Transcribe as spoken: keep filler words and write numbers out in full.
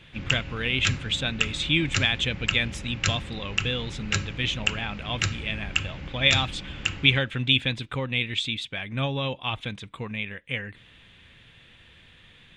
In preparation for Sunday's huge matchup against the Buffalo Bills in the divisional round of the N F L playoffs, we heard from defensive coordinator Steve Spagnuolo, offensive coordinator Eric